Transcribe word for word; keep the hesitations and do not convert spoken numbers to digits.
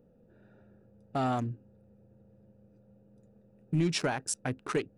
um, new tracks, I'd create